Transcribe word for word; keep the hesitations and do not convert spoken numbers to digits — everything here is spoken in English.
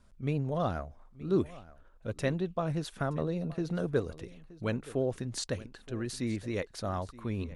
Meanwhile, Louis, attended by his family and his nobility, went forth in state to receive the exiled queen.